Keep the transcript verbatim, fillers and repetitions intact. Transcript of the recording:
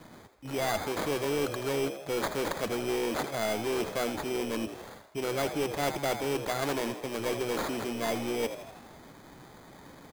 Yeah, for sure. They were great for the first couple of years. Uh, really fun team, and you know, like we had talked about, they were dominant in the regular season that year.